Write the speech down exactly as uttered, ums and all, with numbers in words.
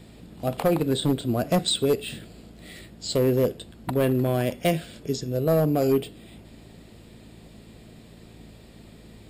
I programmed this onto my F switch so that when my F is in the lower mode,